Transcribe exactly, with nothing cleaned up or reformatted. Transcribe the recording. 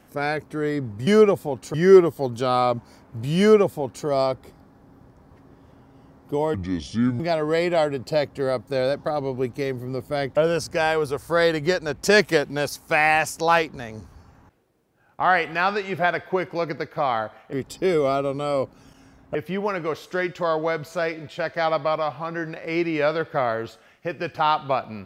Factory, beautiful, beautiful job, beautiful truck. Gorgeous. We got a radar detector up there. That probably came from the factory. This guy was afraid of getting a ticket in this fast lightning. All right, now that you've had a quick look at the car, you too, I don't know. If you want to go straight to our website and check out about one hundred eighty other cars, hit the top button.